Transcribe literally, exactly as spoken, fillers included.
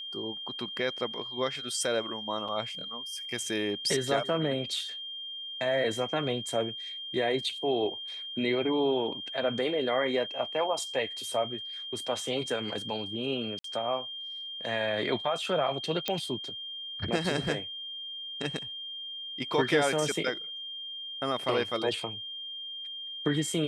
Tu, tu quer, traba- gosta do cérebro humano, eu acho, né? Não? Você quer ser psiquiatra, né? Exatamente. É, exatamente, sabe? E aí, tipo, neuro era bem melhor e at- até o aspecto, sabe? Os pacientes eram mais bonzinhos e tal. É, eu quase chorava toda consulta, mas tudo bem. E qual que é Porque a área que são você tá. assim, Ah, não, fala aí, hum, falei. pode falar. Porque assim,